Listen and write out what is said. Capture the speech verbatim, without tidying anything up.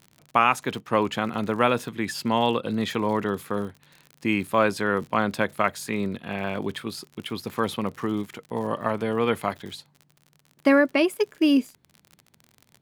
basket approach and, and the relatively small initial order for the Pfizer-BioNTech vaccine, uh, which was which was the first one approved, or are there other factors? There were basically